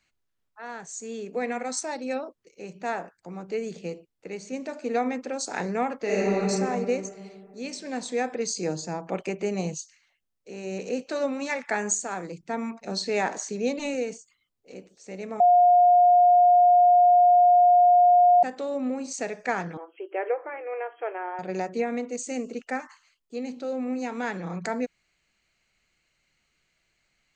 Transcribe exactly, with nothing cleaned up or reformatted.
Ah, sí. Bueno, Rosario está, como te dije, trescientos kilómetros al norte de Buenos Aires y es una ciudad preciosa porque tenés, eh, es todo muy alcanzable. Está, m- o sea, si bien es, eh, seremos, está todo muy cercano. Si te alojas en una zona relativamente céntrica, tienes todo muy a mano. En cambio,